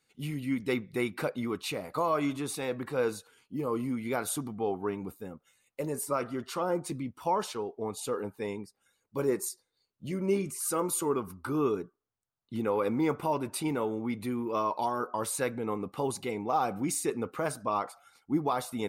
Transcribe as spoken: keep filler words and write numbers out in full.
you you they they cut you a check. Oh, you just saying because you know you you got a Super Bowl ring with them, and it's like you're trying to be partial on certain things, but it's you need some sort of good, you know. And me and Paul Dottino, when we do uh, our our segment on the post game live, we sit in the press box, we watch the